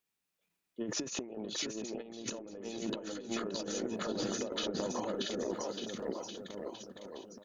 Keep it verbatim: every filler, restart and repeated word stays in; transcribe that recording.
The existing industry is mainly dominated by food processing and production of alcoholic drinks.